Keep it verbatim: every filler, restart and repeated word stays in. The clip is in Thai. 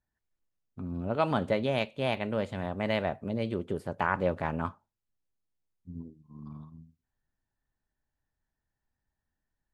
อืมแล้วก็เหมือนจะแยกแยกกันด้วยใช่ไหมไม่ได้แบบไม่ได้อยู่จุดสตาร์ทเดียวกันเนาะอืม